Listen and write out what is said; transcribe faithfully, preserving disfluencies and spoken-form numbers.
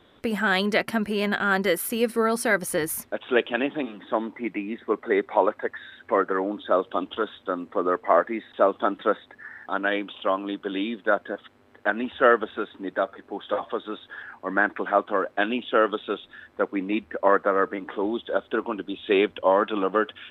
behind a campaign and save rural services. It's like anything, some T Ds will play politics for their own self-interest and for their party's self-interest. And I strongly believe that if any services, need that be post offices or mental health or any services that we need or that are being closed, if they're going to be saved or delivered,